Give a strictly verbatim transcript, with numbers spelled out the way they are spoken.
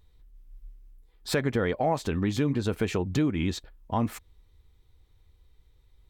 Secretary Austin resumed his official duties on